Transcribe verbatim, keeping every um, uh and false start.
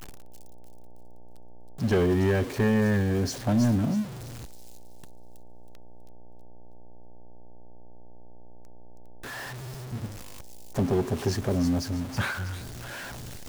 Yo diría que España, ¿no? Tampoco participaron más o menos.